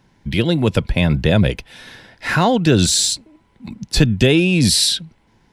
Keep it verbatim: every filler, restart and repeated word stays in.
dealing with a pandemic. How does today's